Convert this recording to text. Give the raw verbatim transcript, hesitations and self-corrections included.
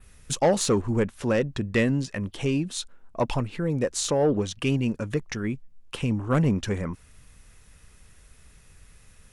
also who had fled to dens and caves, upon hearing that Saul was gaining a victory, came running to him.